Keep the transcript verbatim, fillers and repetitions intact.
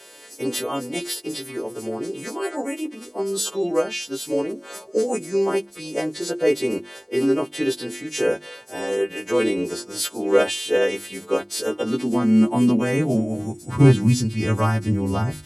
into our next interview of the morning. You might already be on the school rush this morning, or you might be anticipating in the not too distant future uh, joining the, the school rush uh, if you've got a, a little one on the way or who has recently arrived in your life.